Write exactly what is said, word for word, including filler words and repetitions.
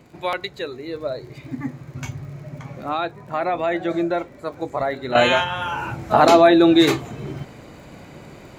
Party चल रही है भाई। आज थारा भाई जोगिंदर सबको फ्राई खिलाएगा। थारा भाई लूंगी।